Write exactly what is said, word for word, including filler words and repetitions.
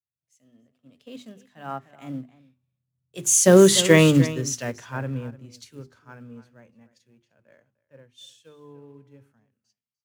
communications cut off, and it's so strange this dichotomy of these two economies right next to each other that are so different.